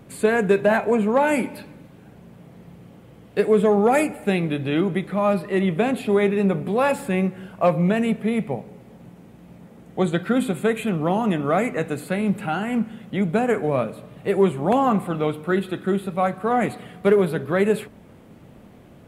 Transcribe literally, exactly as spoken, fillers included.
said that that was right. It was a right thing to do because it eventuated in the blessing of many people. Was the crucifixion wrong and right at the same time? You bet it was. It was wrong for those priests to crucify Christ, but it was the greatest